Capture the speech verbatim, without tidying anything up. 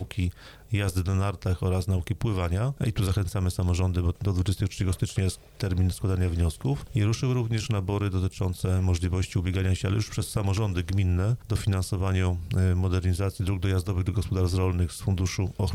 nauki jazdy na nartach oraz nauki pływania. I tu zachęcamy samorządy, bo do dwudziestego trzeciego stycznia jest termin składania wniosków. I ruszyły również nabory dotyczące możliwości ubiegania się, ale już przez samorządy gminne, dofinansowaniu modernizacji dróg dojazdowych do gospodarstw rolnych z Funduszu Ochrony